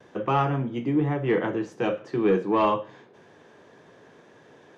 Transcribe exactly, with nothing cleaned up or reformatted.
At the bottom, you do have your other stuff too as well.